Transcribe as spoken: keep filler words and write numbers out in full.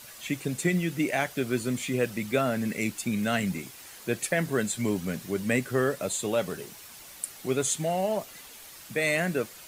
She continued the activism she had begun in eighteen ninety. The temperance movement would make her a celebrity. With a small band of